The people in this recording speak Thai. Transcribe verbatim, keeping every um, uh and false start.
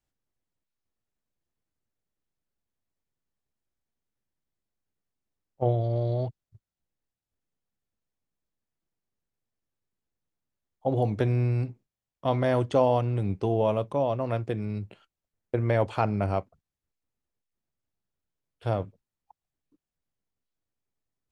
อ๋อของผมเป็นเอ่อแมวจรหนึ่งตัวแล้วก็นอกนั้นเป็นเป็นแมวพันธุ์นะครับครับ